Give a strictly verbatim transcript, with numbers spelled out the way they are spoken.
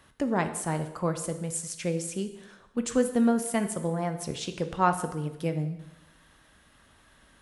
"The right side, of course," said Missus Tracy, which was the most sensible answer she could possibly have given.